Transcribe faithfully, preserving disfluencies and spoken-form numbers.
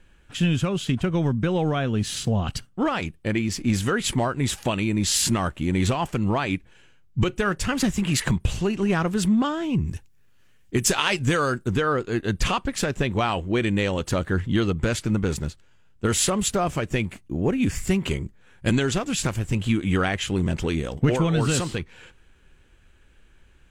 Fox News host, he took over Bill O'Reilly's slot. Right, and he's he's very smart, and he's funny, and he's snarky, and he's often right, but there are times I think he's completely out of his mind. It's I there are there are uh, topics I think, wow, way to nail it, Tucker. You're the best in the business. There's some stuff I think, what are you thinking? And there's other stuff I think you you're actually mentally ill. Which or, one is or this? Something.